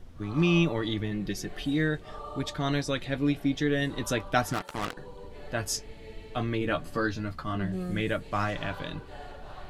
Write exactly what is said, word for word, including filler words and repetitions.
Me or even Disappear, which Connor's like heavily featured in. It's like, that's not Connor. That's a made up version of Connor, mm-hmm. made up by Evan.